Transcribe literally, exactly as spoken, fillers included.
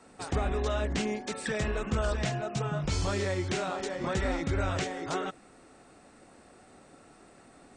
Правила одни и цель одна. Моя игра, моя игра.